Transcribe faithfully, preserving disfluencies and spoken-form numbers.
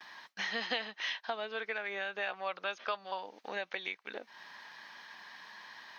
Jamás, porque la vida de amor no es como una película.